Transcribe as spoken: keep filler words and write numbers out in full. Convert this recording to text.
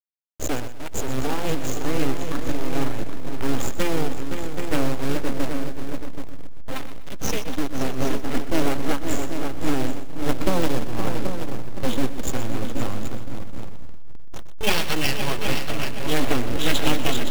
So it's a live stream happening live. I'm still, you know, a little bit particular with I feel like that's, you know, the golden part, as you could say, was gone. Yeah, I mean, you're done. Just like this.